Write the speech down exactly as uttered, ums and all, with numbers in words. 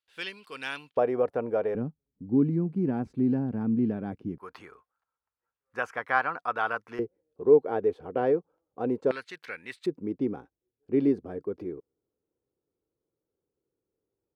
फिल्मको नाम परिवर्तन गरेर गोलियों की रासलीला रामलीला राखिएको थियो, जसका कारण अदालतले रोक आदेश हटायो अनि चलचित्र निश्चित मितिमा रिलिज भएको थियो।